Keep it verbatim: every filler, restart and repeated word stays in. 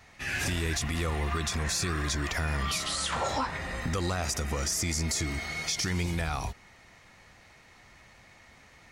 The H B O original series returns. You swore. The Last of Us Season two, streaming now.